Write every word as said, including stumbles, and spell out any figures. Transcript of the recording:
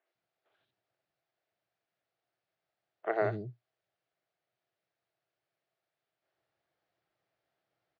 Aham. Uhum.